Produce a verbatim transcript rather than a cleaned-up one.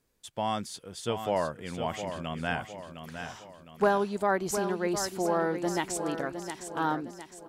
response uh, so far in so Washington, far on, in that. Washington on that? Well, you've already seen well, a race for the next leader. Um,